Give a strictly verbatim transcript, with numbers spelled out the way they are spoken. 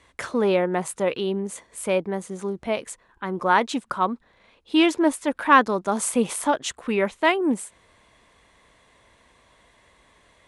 "Clare, Mister Ames," said Missus Lupex, "I'm glad you've come. Here's Mister Cradle does say such queer things."